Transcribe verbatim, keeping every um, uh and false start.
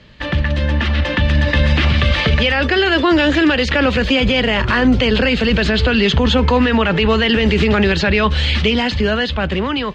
Y el alcalde de Cuenca, Ángel Mariscal, ofrecía ayer ante el rey Felipe sexto el discurso conmemorativo del veinticinco aniversario de las ciudades patrimonio.